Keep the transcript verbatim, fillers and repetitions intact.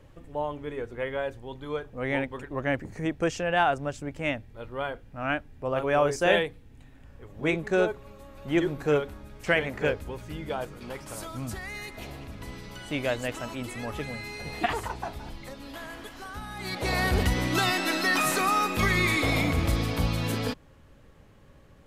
long videos. Okay, guys, we'll do it. We're gonna we're, we're gonna keep pushing it out as much as we can. That's right. All right. But like, like we always say, say, if we, we can cook, cook you, you can cook, cook Trey can cook. cook. We'll see you guys next time. Mm. See you guys next time eating some more chicken wings.